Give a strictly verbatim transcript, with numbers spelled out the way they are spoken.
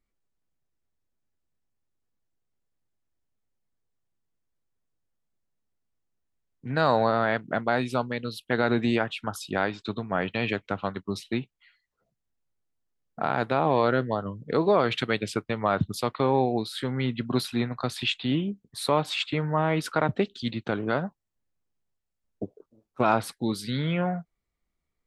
Não, é, é mais ou menos pegada de artes marciais e tudo mais, né? Já que tá falando de Bruce Lee. Ah, é da hora, mano. Eu gosto também dessa temática, só que eu, os filmes de Bruce Lee nunca assisti, só assisti mais Karate Kid, tá ligado? O clássicozinho.